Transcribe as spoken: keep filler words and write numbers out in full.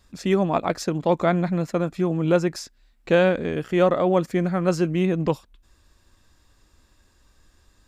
فيهم على العكس المتوقع ان احنا نستخدم فيهم اللازكس كخيار اول في ان احنا ننزل بيه الضغط.